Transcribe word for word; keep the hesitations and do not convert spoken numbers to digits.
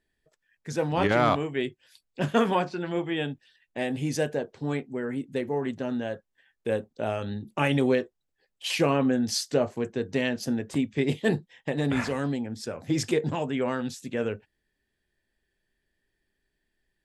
because I'm watching yeah. the movie. I'm watching the movie, and and he's at that point where he they've already done that that um, Inuit shaman stuff with the dance and the teepee, and and then he's arming himself. He's getting all the arms together.